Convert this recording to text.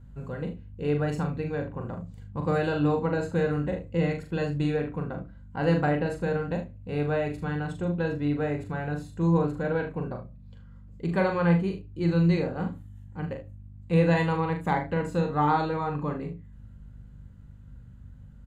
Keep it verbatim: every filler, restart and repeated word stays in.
అనుకోండి ఏ by something పెట్టుకుంటాం. ఒకవేళ లోపల స్క్వేర్ ఉంటే ఏఎక్స్ ప్లస్ బి పెట్టుకుంటాం. అదే బయట స్క్వేర్ ఉంటే ఏ by X minus two plus B by X minus two whole square పెట్టుకుంటాం. ఇక్కడ మనకి ఇది ఉంది కదా, అంటే ఏదైనా మనకి ఫ్యాక్టర్స్ రాలేవు అనుకోండి,